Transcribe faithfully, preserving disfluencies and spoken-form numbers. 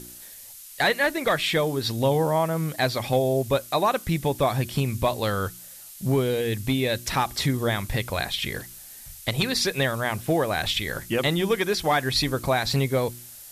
I, I think our show was lower on him as a whole, but a lot of people thought Hakeem Butler would be a top two round pick last year. And he was sitting there in round four last year. Yep. And you look at this wide receiver class and you go,